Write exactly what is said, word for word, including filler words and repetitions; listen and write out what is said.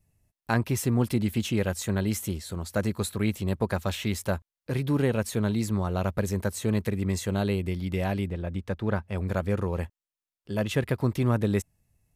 Anche se molti edifici razionalisti sono stati costruiti in epoca fascista, ridurre il razionalismo alla rappresentazione tridimensionale degli ideali della dittatura è un grave errore. La ricerca continua delle